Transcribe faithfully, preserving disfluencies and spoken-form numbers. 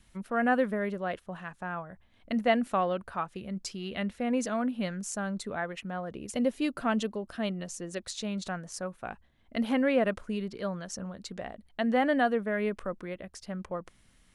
for another very delightful half hour, and then followed coffee and tea and Fanny's own hymns sung to Irish melodies, and a few conjugal kindnesses exchanged on the sofa, and Henrietta pleaded illness and went to bed, and then another very appropriate extempore